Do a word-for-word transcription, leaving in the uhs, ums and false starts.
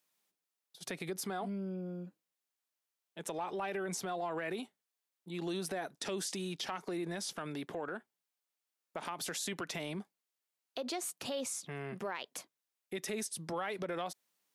Just take a good smell. Mm. It's a lot lighter in smell already. You lose that toasty chocolatiness from the porter. The hops are super tame. It just tastes mm. bright. It tastes bright, but it also